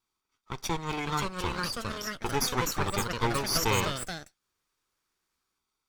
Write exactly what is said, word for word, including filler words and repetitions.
I genuinely like John Stones, but this record didn't overstay.